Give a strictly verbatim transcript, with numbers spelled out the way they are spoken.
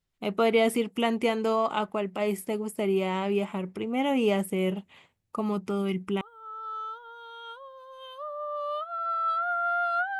Ahí podrías ir planteando a cuál país te gustaría viajar primero y hacer como todo el plan.